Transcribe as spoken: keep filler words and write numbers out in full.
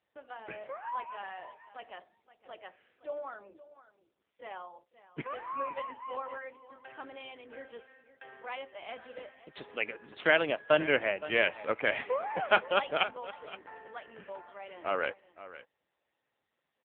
of a like a like a like a storm cell that's moving forward, coming in, and you're just right at the edge of it. It's just like a, straddling a thunderhead. Yes. Okay. Lightning bolts, lightning bolts right in. All right. All right.